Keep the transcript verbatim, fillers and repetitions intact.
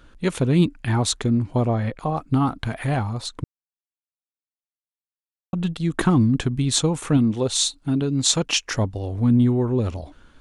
if it ain't askin' what I ought not to ask, how did you come to be so friendless and in such trouble when you were little?